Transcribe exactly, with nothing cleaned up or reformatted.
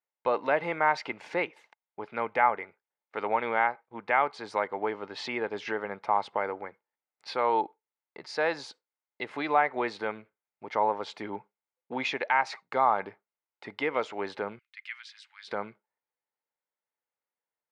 But let him ask in faith, with no doubting. For the one who a- who doubts is like a wave of the sea that is driven and tossed by the wind. So it says, if we lack wisdom, which all of us do, we should ask God to give us wisdom, to give us his wisdom,